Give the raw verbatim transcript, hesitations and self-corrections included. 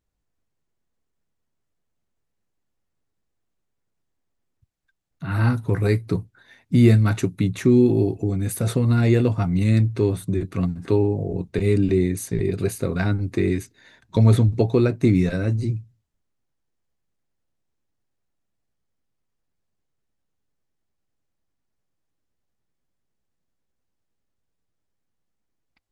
Ah, correcto. ¿Y en Machu Picchu o, o en esta zona hay alojamientos, de pronto hoteles, eh, restaurantes? ¿Cómo es un poco la actividad allí?